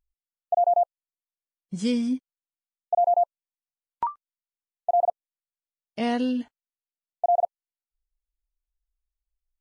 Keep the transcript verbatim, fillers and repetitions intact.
J L